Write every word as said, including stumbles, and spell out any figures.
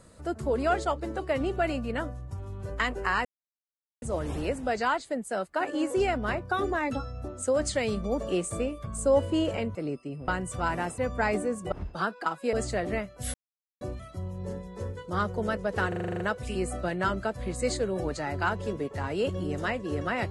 तो थोड़ी और शॉपिंग तो करनी पड़ेगी ना। And as always Bajaj Finserv का इजी ई एम आई काम आएगा। सोच रही हूँ इससे सोफी एंड लेती हूँ। बांसवाड़ा सरप्राइजेस वहाँ काफी चल रहे हैं। माँ को मत बताना प्लीज, वरना उनका फिर से शुरू हो जाएगा कि बेटा ये ई एम आई वी एम आई